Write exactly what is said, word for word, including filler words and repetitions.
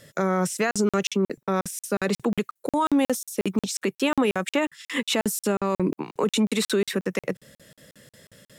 э, связано очень э, с Республикой Коми, с этнической темой. Я вообще сейчас э, очень интересуюсь вот этой